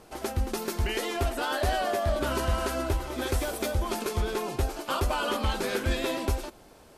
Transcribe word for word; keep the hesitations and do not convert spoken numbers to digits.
Mais qu'est-ce que vous trouvez en parlant mal de lui?